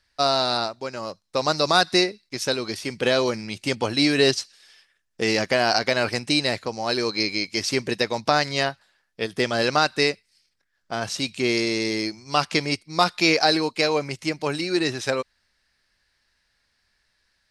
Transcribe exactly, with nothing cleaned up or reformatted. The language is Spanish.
Ah, bueno, tomando mate, que es algo que siempre hago en mis tiempos libres. Eh, acá, acá en Argentina es como algo que, que- que siempre te acompaña, el tema del mate. Así que más que, mi- más que algo que hago en mis tiempos libres, es algo